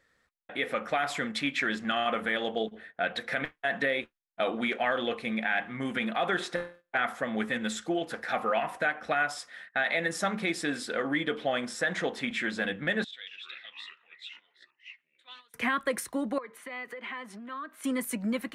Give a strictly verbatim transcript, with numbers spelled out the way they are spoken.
If a classroom teacher is not available uh, to come in that day, uh, we are looking at moving other staff from within the school to cover off that class, uh, and in some cases, uh, redeploying central teachers and administrators to help support schools. Toronto's Catholic School Board says it has not seen a significant